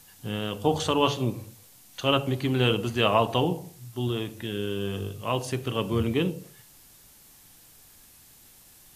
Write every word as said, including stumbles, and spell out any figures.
Қоқыс шаруашылығын шығаратын мекемелер бізде алтау. Бұл алты секторға бөлінген.